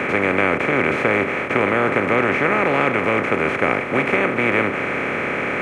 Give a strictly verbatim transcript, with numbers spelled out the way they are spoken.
in now, too, to say to American voters, you're not allowed to vote for this guy. We can't beat him.